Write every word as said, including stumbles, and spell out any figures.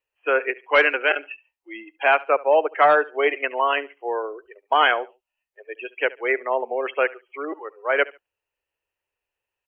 So it's quite an event. We passed up all the cars waiting in line for you know, miles, and they just kept waving all the motorcycles through and right up